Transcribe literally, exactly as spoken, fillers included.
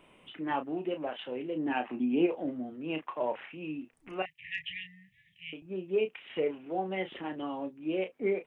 نبود وسایل نقلیه عمومی کافی و تجمع یک سوم صنایع